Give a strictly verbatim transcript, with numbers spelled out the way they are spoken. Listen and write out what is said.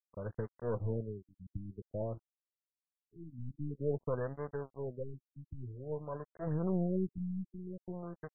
O cara saiu correndo do carro. E eu falei, meu Deus, olhando de rua, o maluco correndo muito, muito, muito, muito.